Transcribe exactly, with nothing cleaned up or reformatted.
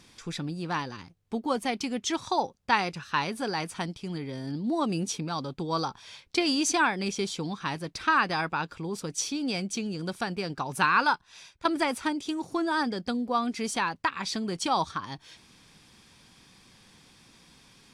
出什么意外来。不过在这个之后，带着孩子来餐厅的人莫名其妙的多了，这一下那些熊孩子差点把克鲁索七年经营的饭店搞砸了。他们在餐厅昏暗的灯光之下大声的叫喊，